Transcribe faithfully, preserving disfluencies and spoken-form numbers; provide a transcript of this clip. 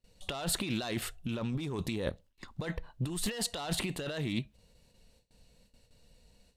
stars की life लंबी होती है, बट दूसरे स्टार्स की तरह ही